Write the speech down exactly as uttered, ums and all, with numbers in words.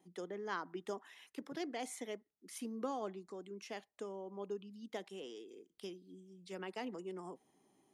dell'abito, che potrebbe essere simbolico di un certo modo di vita che che i giamaicani vogliono